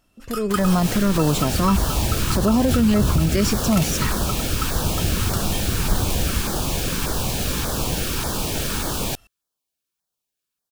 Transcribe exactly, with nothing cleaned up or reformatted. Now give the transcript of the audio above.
프로그램만 틀어놓으셔서 저도 하루 종일 강제 시청했어요.